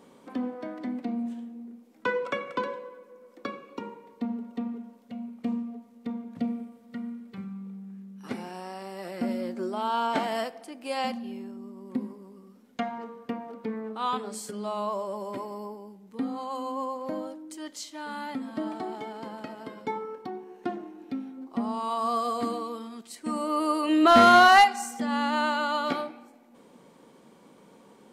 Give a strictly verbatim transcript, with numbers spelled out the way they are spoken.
I'd like to get you on a slow boat to China, all to myself.